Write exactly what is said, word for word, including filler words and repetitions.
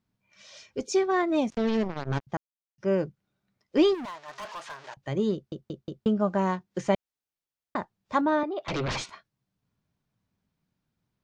うちはね、そういうのは全く、ウインナーがタコさんだったり、リンゴがウサギがたまにありました。